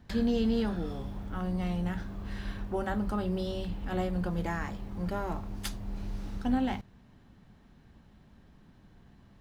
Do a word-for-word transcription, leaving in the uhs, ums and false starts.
ที่นี่นี่โอ้โหเอายังไงนะโบนัสมันก็ไม่มีอะไรมันก็ไม่ได้มันก็ก็นั่นแหละ